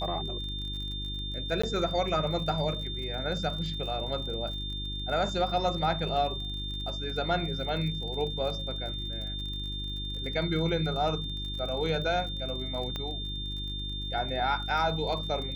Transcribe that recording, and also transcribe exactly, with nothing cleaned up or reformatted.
الفراعنه بقى. انت لسه ده حوار الاهرامات، ده حوار كبير، انا لسه هخش في الاهرامات دلوقتي. انا بس بخلص معاك الارض. اصل زمان زمان في اوروبا يا اسطى كان اللي كان بيقول ان الارض كرويه ده كانوا بيموتوه، يعني قعدوا اكتر من